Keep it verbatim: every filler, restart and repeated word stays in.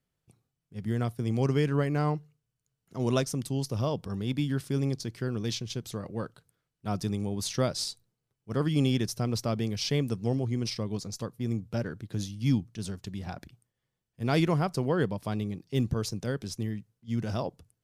Maybe you're not feeling motivated right now and would like some tools to help. Or maybe you're feeling insecure in relationships or at work, not dealing well with stress. Whatever you need, it's time to stop being ashamed of normal human struggles and start feeling better, because you deserve to be happy. And now you don't have to worry about finding an in-person therapist near you to help.